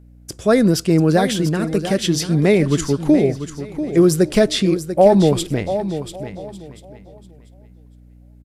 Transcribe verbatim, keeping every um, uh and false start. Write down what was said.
play in this game was actually not the catches he made, which were cool. It was the catch he almost made.